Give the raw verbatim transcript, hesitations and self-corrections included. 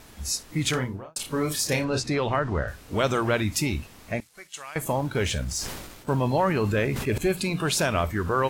featuring rust-proof stainless steel hardware, weather-ready teak, and quick-dry foam cushions. For Memorial Day, get fifteen percent off your Burrow